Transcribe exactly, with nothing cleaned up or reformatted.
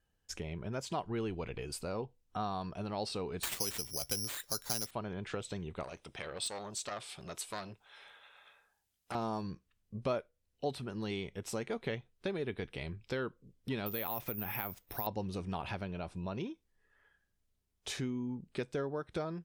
this game, and that's not really what it is, though. Um, and then also its choice of weapons are kind of fun and interesting. You've got like the parasol and stuff, and that's fun. Um, but ultimately, it's like, okay, they made a good game. They're, you know, they often have problems of not having enough money to get their work done.